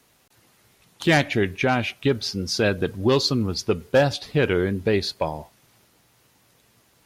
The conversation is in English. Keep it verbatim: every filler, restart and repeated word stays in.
Catcher Josh Gibson said that Wilson was the best hitter in baseball.